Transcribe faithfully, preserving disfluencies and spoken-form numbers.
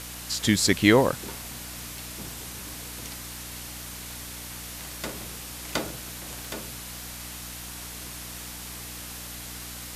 It's too secure.